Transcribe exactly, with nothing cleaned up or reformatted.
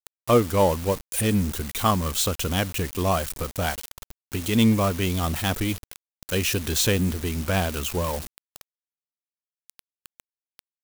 Oh God, what end could come of such an abject life but that, beginning by being unhappy, they should descend to being bad as well.